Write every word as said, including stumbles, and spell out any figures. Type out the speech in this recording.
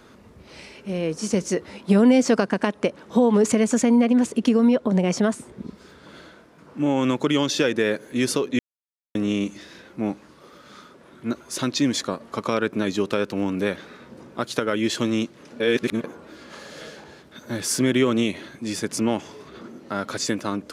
えー、次節よん連勝がかかってホームセレッソ戦になります。意気込みをお願いします。もう残りよん試合で優勝にもうさんチームしか関われてない状態だと思うんで、秋田が優勝に、えー、進めるように次節も勝ち点担当